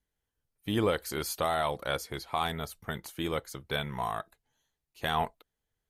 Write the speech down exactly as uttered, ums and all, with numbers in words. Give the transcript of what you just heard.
Felix is styled as His Highness Prince Felix of Denmark, Count